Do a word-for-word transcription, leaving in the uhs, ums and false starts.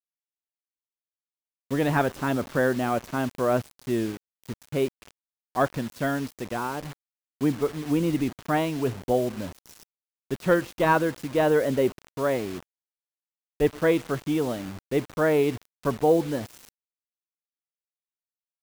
We're going to have a time of prayer now, a time for us to, to take our concerns to God. We, we need to be praying with boldness. The church gathered together and they prayed. They prayed for healing. They prayed for boldness.